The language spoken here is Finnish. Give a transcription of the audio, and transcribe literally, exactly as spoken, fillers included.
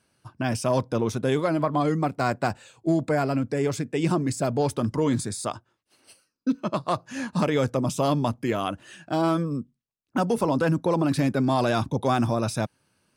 näissä otteluissa. Ja jokainen varmaan ymmärtää, että U P L nyt ei ole sitten ihan missään Boston Bruinsissa harjoittamassa ammattiaan. Ähm, Buffalo on tehnyt kolmanneksi eniten maaleja koko N H L:ssä ja